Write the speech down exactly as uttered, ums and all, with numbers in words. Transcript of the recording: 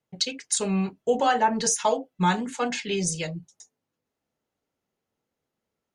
zum Oberlandeshauptmann von Schlesien.